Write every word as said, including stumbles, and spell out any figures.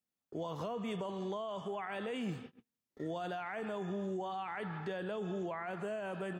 وغضب الله عليه ولعنه وأعد له عذابا